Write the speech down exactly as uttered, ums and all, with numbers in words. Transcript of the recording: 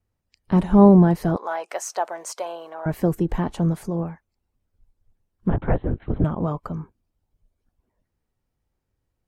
At home I felt like a stubborn stain or a filthy patch on the floor. My presence was not welcome.